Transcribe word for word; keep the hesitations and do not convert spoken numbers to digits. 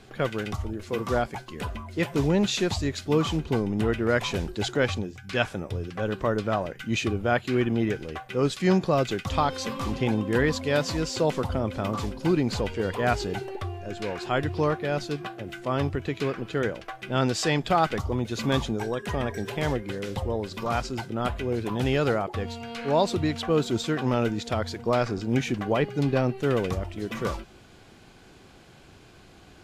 covering for your photographic gear. If the wind shifts the explosion plume in your direction, discretion is definitely the better part of valor. You should evacuate immediately. Those fume clouds are toxic, containing various gaseous sulfur compounds, including sulfuric acid, as well as hydrochloric acid and fine particulate material. Now, on the same topic, let me just mention that electronic and camera gear, as well as glasses, binoculars, and any other optics, will also be exposed to a certain amount of these toxic gases, and you should wipe them down thoroughly after your trip.